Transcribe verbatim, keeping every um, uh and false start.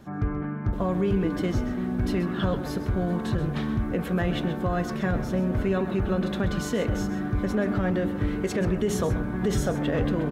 Our remit is to help support and information, advice, counselling for young people under twenty-six. There's no kind of, it's going to be this, this subject or